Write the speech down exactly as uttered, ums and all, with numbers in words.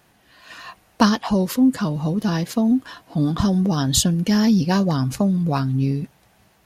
八號風球好大風，紅磡環順街依家橫風橫雨